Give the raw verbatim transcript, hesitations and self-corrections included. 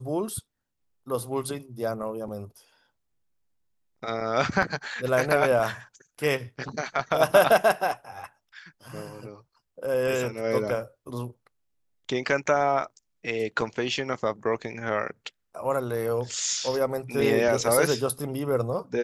Bulls, los Bulls de Indiana, obviamente. Ah, De la N B A. ¿Qué? no, no, esa Eh, no te era. toca. Los- ¿Quién canta eh, Confession of a Broken Heart? Órale, o- Ni obviamente, idea, yo- ese es de ¿sabes? Justin Bieber, ¿no? De,